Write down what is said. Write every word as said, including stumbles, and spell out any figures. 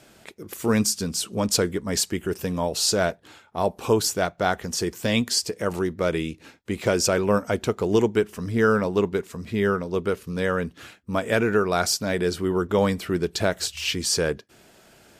For instance, once I get my speaker thing all set, I'll post that back and say thanks to everybody because I learned, I took a little bit from here and a little bit from here and a little bit from there. And my editor last night, as we were going through the text, she said,